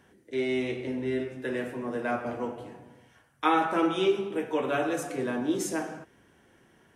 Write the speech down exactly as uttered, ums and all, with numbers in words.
eh, en el teléfono de la parroquia. Ah, también recordarles que la misa